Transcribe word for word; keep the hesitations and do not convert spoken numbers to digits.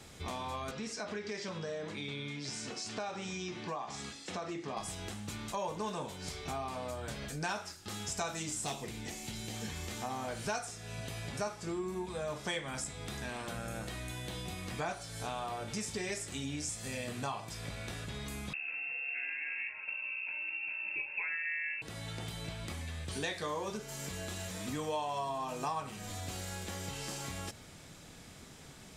Uh, this application name is Study Plus. Study Plus. Oh no no, uh, not Study Supply. uh, that's that too uh, famous, uh, but uh, this case is uh, not. Record your learning.